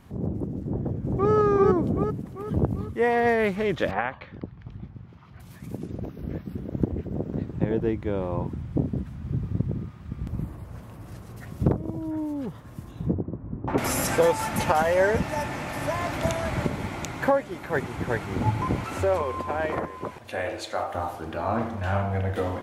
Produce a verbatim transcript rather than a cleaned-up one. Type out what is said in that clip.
Woo! Yay! Hey, Jack. There they go. Woo. So tired. Corky, Corky, Corky. So tired. Okay, I just dropped off the dog. Now I'm gonna go